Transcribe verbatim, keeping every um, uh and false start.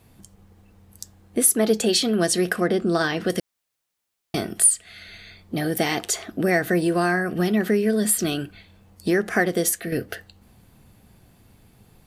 This meditation was recorded live with audience. Know that wherever you are, whenever you're listening, you're part of this group.